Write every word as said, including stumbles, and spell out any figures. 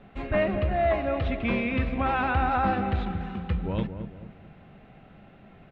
Não te quis mais.